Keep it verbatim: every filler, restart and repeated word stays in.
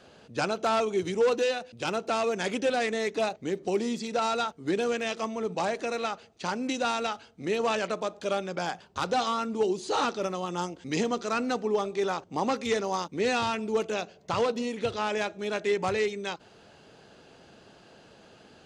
ජනතාවගේ විරෝධය ජනතාව නැගිටලා එන එක මේ පොලිසිය දාලා වෙන වෙන එකම් වල බය කරලා ඡන්දි දාලා මේවා යටපත් කරන්න බෑ. අද ආණ්ඩුව උත්සාහ කරනවා නම් මෙහෙම කරන්න පුළුවන් කියලා මම කියනවා. මේ ආණ්ඩුවට තව දීර්ඝ කාලයක් මේ රටේ බලයේ ඉන්න